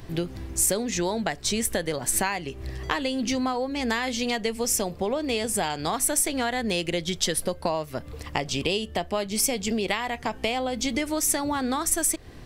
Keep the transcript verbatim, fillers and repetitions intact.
do São João Batista de La Salle, além de uma homenagem à devoção polonesa à Nossa Senhora Negra de Częstochowa. À direita pode-se admirar a capela de devoção à Nossa Senhora